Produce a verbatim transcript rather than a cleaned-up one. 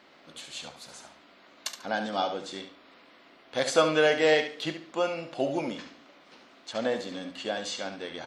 주시옵소서. 하나님 아버지, 백성들에게 기쁜 복음이 전해지는 귀한 시간 되게